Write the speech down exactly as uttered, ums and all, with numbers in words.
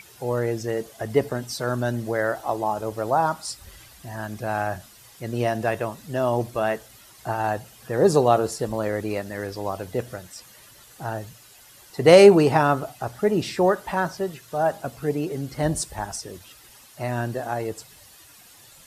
or is it a different sermon where a lot overlaps? And uh, in the end, I don't know, but uh, there is a lot of similarity and there is a lot of difference. Uh, today we have a pretty short passage, but a pretty intense passage. And uh, it's